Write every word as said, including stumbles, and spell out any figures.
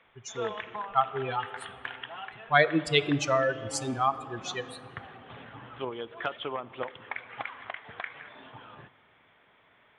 patrol, properly officer, to quietly take in charge and send off to your ships. So, jetzt Katze beim Ploppen.